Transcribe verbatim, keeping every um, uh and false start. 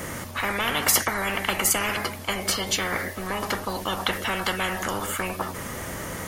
Harmonics are an exact integer multiple of the fundamental frequency.